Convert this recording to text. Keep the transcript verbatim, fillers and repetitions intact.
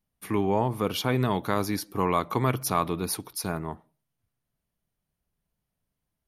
Fluo verŝajne okazis pro la komercado de sukceno.